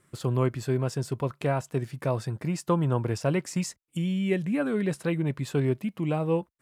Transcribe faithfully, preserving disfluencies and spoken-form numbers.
Un nuevo episodio más en su podcast Edificados en Cristo. Mi nombre es Alexis y el día de hoy les traigo un episodio titulado